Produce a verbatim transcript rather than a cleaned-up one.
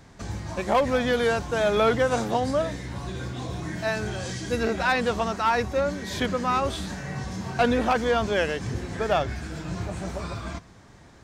Ik hoop dat jullie het uh, leuk hebben gevonden. En uh, dit is het einde van het item, Super Mouse. En nu ga ik weer aan het werk. Bedankt.